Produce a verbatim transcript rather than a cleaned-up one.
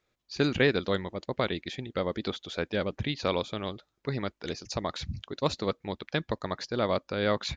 Sel reedel toimuvad vabariigi sünnipäevapidustused jäävad Riisalo sõnul põhimõtteliselt samaks, kuid vastuvõtt muutub tempokamaks televaataja jaoks.